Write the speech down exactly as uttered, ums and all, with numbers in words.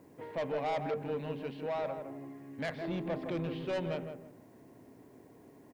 favorable pour nous ce soir. Merci parce que nous sommes